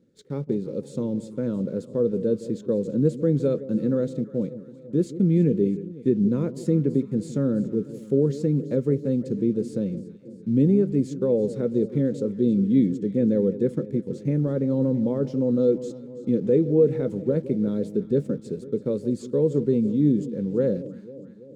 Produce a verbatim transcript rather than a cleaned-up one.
copies of Psalms found as part of the Dead Sea Scrolls. And this brings up an interesting point. This community did not seem to be concerned with forcing everything to be the same. Many of these scrolls have the appearance of being used. Again, there were different people's handwriting on them, marginal notes. You know, they would have recognized the differences because these scrolls are being used and read.